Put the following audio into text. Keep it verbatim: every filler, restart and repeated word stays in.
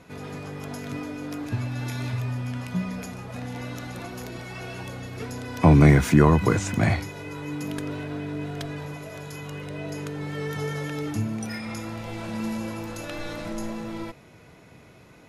Only if you're with me.